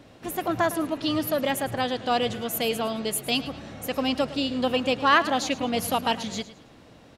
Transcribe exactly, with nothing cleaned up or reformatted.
Que você contasse um pouquinho sobre essa trajetória de vocês ao longo desse tempo. Você comentou que em noventa e quatro, acho que começou a parte de